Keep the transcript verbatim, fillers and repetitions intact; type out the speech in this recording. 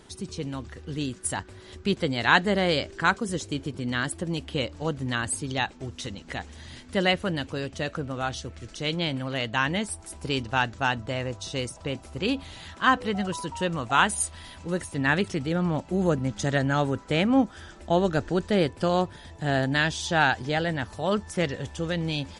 zaštićenog lica. Pitanje radara je kako zaštititi nastavnike od nasilja učenika. Telefon na koji očekujemo vaše uključenje je nula jedanaest tri dva dva devet šest pet tri, a pre nego što čujemo vas, uvek ste navikli da imamo uvodničara na ovu temu. Ovoga puta je to e, naša Jelena Holcer, čuveni